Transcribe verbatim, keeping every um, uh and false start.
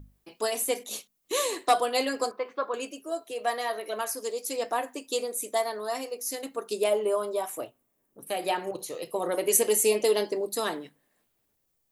Puede ser que, para ponerlo en contexto político, que van a reclamar sus derechos y aparte quieren citar a nuevas elecciones porque ya el León ya fue. O sea, ya mucho. Es como repetirse presidente durante muchos años.